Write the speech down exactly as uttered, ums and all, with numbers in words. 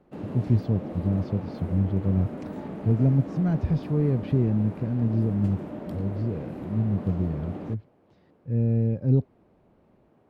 وفي صوت مثلا صوت السفن صوت أنا لما تسمع تحس شوية بشيء إنه كأنه جزء من جزء من الطبيعة. كيف آه